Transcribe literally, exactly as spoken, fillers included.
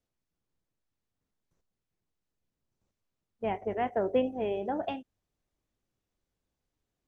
Dạ, thực ra tự tin thì lúc em